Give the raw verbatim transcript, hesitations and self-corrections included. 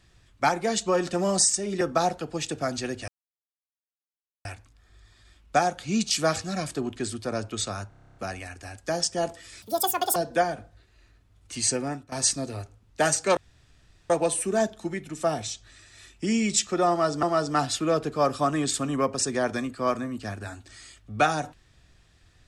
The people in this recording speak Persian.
برگشت با التماس سیل برق پشت پنجره کرد. برق هیچ وقت نرفته بود که زودتر از دو ساعت برگردد. دست کرد در تیسه من پس نداد. دستگاه را با صورت کوبید رو فرش. هیچ کدام از ما از محصولات کارخانه سونی با پس گردنی کار نمی کردند. برق